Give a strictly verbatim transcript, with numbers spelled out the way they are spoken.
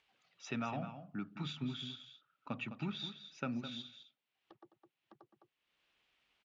C'est marrant, le pousse-mousse. Quand tu pousses, ça mousse.